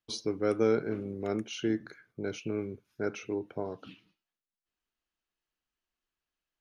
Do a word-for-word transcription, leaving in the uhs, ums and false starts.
How's the weather in Manchik National Natural Park?